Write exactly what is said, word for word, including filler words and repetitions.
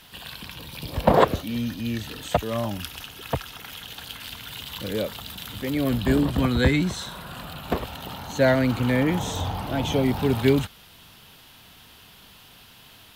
He is strong. So, yeah, if anyone builds one of these sailing canoes, make sure you put a build